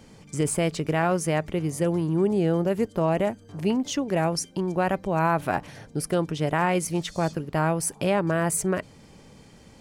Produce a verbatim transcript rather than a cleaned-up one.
dezessete graus é a previsão em União da Vitória, vinte e um graus em Guarapuava. Nos Campos Gerais, vinte e quatro graus é a máxima.